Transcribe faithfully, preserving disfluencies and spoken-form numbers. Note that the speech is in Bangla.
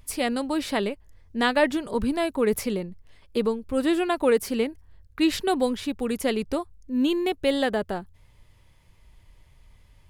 ছিয়ানব্বই সালে নাগার্জুন অভিনয় করেছিলেন এবং প্রযোজনা করেছিলেন কৃষ্ণ বংশী পরিচালিত নিন্নে পেল্লাদাতা।